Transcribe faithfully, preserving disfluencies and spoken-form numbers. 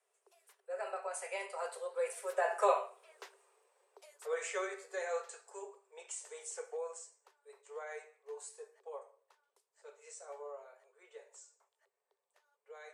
Welcome back once again to how to cook great food dot com. I will show you today how to cook mixed vegetables with dried roasted pork. So this is our uh, ingredients. Dried